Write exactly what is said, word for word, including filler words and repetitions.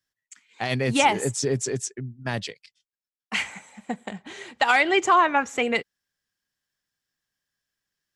And it's, yes. it's, it's, it's magic. The only time I've seen it